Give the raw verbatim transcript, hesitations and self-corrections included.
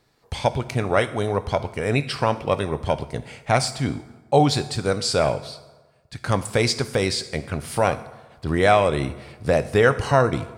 Republican, right-wing Republican, any Trump-loving Republican has to, owes it to themselves to come face-to-face and confront the reality that their party